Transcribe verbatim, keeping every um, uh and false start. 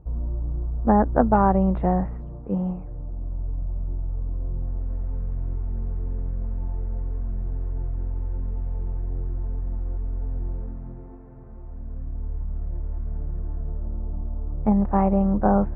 Let the body just be. Inviting both